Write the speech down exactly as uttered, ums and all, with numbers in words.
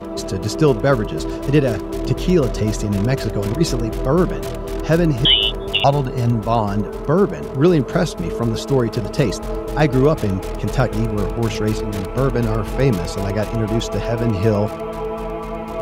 to distilled beverages. They did a tequila tasting in Mexico, and recently bourbon. Heaven Hill bottled in bond bourbon really impressed me from the story to the taste. I grew up in Kentucky where horse racing and bourbon are famous, and I got introduced to Heaven Hill